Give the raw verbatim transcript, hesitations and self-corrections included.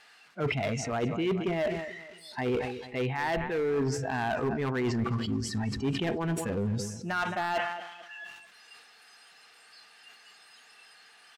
Okay, so I did get, I they had those uh, oatmeal raisin cookies, so I did get one of those. Not bad.